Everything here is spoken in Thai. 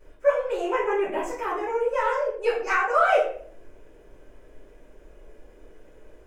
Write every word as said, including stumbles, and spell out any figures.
พรุ่งนี้มันวันหยุดราชการได้รู้หรือยังหยุดยาวด้วย